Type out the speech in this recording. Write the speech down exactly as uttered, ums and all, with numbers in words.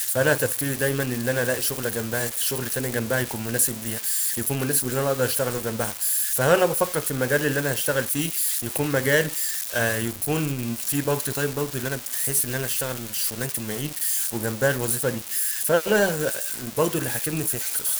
فانا تفكيري دايما ان انا الاقي شغله جنبها، شغل تاني جنبها يكون مناسب ليها، يكون مناسب اللي انا اقدر اشتغله جنبها. فانا بفكر في المجال اللي انا هشتغل فيه يكون مجال آه يكون فيه بارت تايم برضه، اللي انا بحيث ان انا اشتغل شغلانه المعيد وجنبها الوظيفه دي. فانا برضه اللي حاكمني في